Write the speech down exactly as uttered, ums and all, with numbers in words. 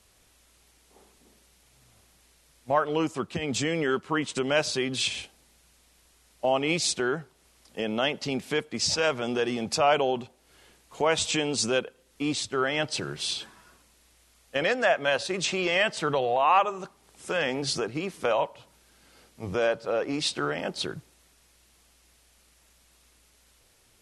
Martin Luther King Junior preached a message on Easter in nineteen fifty-seven that he entitled, Questions That Easter Answers. And in that message, he answered a lot of the things that he felt that uh, Easter answered.